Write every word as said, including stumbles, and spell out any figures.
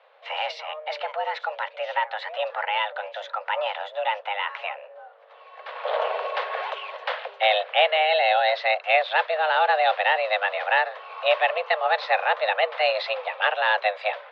C S es que puedas compartir datos a tiempo real con tus compañeros durante la acción. El N L O S es rápido a la hora de operar y de maniobrar y permite moverse rápidamente y sin llamar la atención.